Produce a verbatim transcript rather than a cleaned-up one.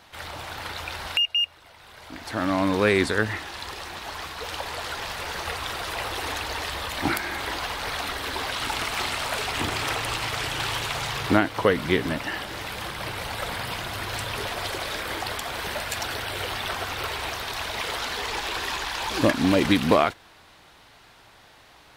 Turn on the laser. Not quite getting it. Something might be blocked.